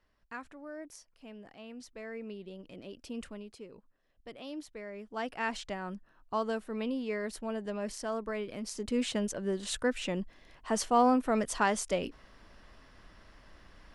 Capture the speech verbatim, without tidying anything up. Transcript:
Afterwards came the Amesbury Meeting in eighteen twenty-two. But Amesbury, like Ashdown, although for many years one of the most celebrated institutions of the description, has fallen from its high estate.